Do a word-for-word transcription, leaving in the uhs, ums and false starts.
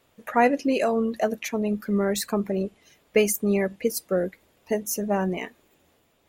a privately owned electronic commerce company based near Pittsburgh, Pennsylvania.